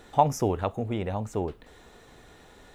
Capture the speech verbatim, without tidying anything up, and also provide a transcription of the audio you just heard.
ห้องสูตรครับคุณผู้หญิงในห้องสูตร